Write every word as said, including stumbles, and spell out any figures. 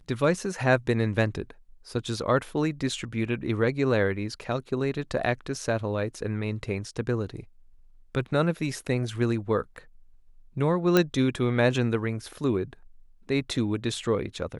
Devices have been invented, such as artfully distributed irregularities calculated to act as satellites and maintain stability. But none of these things really work. Nor will it do to imagine the rings fluid. They too would destroy each other.